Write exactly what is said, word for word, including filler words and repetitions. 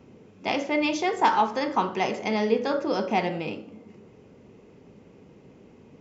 the explanations are often complex and a little too academic